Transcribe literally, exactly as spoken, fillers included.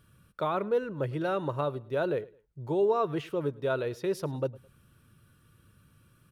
Carmel महिला महाविद्यालय गोवा विश्वविद्यालय से संबद्ध